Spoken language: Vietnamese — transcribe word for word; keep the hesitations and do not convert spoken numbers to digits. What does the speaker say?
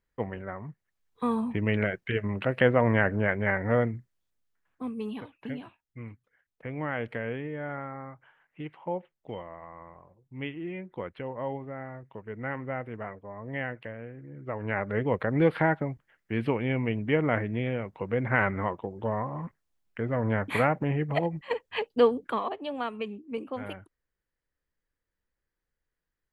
của mình lắm, Ờ, thì mình lại tìm các cái dòng nhạc nhẹ nhàng hơn. ờ, mình hiểu, mình Thế, hiểu. ừ. Thế ngoài cái à, hip hop của Mỹ, của châu Âu ra, của Việt Nam ra, thì bạn có nghe cái dòng nhạc đấy của các nước khác không? Ví dụ như mình biết là hình như ở của bên Hàn họ cũng có cái dòng nhạc rap với hip hop. Đúng, có, nhưng mà mình mình không thích. À,